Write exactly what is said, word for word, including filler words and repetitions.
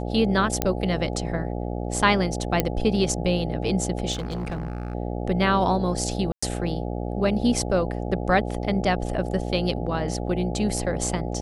He had not spoken of it to her, silenced by the piteous bane of insufficient income. But now almost he was free. When he spoke, the breadth and depth of the thing it was would induce her assent.